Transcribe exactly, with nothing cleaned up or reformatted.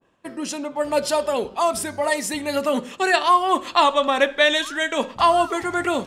Tuition में पढ़ना चाहता हूँ, आपसे पढ़ाई सीखना चाहता हूँ। अरे आओ, आप हमारे पहले स्टूडेंट हो, आओ बैठो बैठो।